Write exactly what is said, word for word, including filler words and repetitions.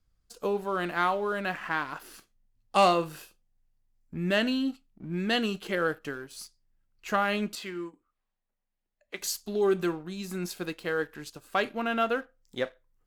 over an hour and a half of many, many characters trying to explore the reasons for the characters to fight one another. Yep.